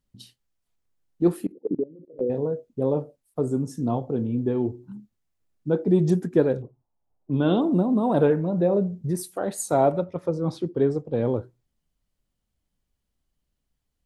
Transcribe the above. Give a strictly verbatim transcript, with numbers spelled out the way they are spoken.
E eu fico olhando para ela e ela fazendo sinal para mim, daí eu não acredito que era. Não, não, não, era a irmã dela disfarçada para fazer uma surpresa para ela.